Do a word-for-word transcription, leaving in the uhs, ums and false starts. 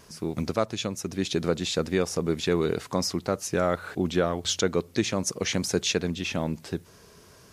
dwa tysiące dwieście dwadzieścia dwie osoby wzięły w konsultacjach udział, z czego tysiąc osiemset siedemdziesiąt